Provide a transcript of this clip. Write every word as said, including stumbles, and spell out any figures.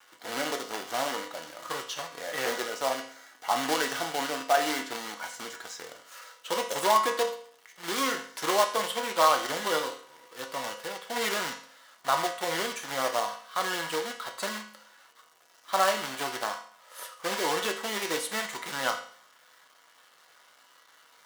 동면보다 더 우상한 거니까요. 그렇죠. 예, 그런 점에서 반 번 내지 한 번 좀 빨리 좀 갔으면 좋겠어요. 저도 고등학교 때 늘 들어왔던 소리가 이런 거였던 것 같아요. 통일은, 남북 통일은 중요하다. 한민족은 같은 하나의 민족이다. 그런데 언제 통일이 됐으면 좋겠냐.